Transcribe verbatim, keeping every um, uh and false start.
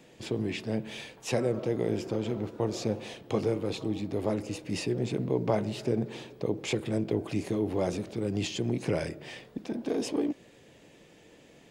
Co myślę, celem tego jest to, żeby w Polsce poderwać ludzi do walki z PiS-em i żeby obalić ten, tą przeklętą klikę u władzy, która niszczy mój kraj. I to, to jest moim